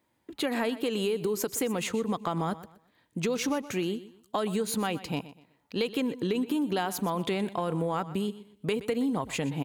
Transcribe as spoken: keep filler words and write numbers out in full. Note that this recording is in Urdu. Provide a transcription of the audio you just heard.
چڑھائی کے لیے دو سب سے مشہور مقامات جوشوا ٹری اور یوسمائٹ ہیں، لیکن لنکنگ گلاس ماؤنٹین اور موآب بھی بہترین آپشن ہیں۔